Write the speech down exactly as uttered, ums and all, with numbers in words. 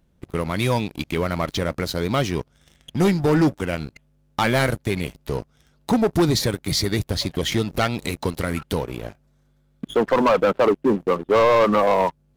Cromañón y que van a marchar a Plaza de Mayo, no involucran al arte en esto. ¿Cómo puede ser que se dé esta situación tan eh, contradictoria? Son formas de pensar distintos. Yo no,